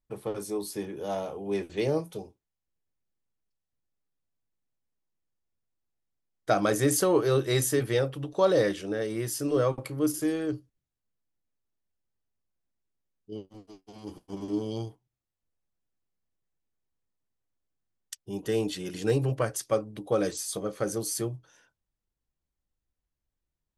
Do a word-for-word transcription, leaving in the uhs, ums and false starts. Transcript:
para fazer o, ser- a- o evento. Tá, mas esse é o, eu- esse evento do colégio, né? Esse não é o que você. Uhum, entendi. Eles nem vão participar do colégio, você só vai fazer o seu.